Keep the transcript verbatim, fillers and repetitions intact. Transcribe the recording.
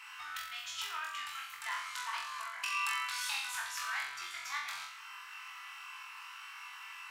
Make sure to click that like button and subscribe to the channel.